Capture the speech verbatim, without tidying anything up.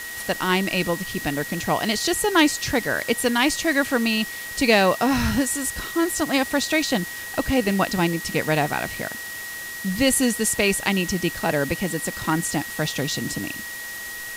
that I'm able to keep under control. And it's just a nice trigger. It's a nice trigger for me to go, oh, this is constantly a frustration. Okay, then what do I need to get rid of out of here? This is the space I need to declutter because it's a constant frustration to me.